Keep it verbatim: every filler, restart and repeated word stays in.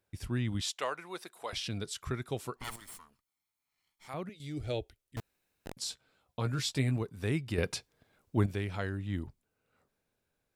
Three, we started with a question that's critical for every firm. How do you help your clients understand what they get when they hire you?